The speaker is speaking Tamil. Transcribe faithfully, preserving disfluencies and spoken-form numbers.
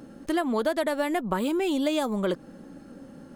இதுல முத தடவைன்னு பயமே இல்லையா உங்களுக்கு?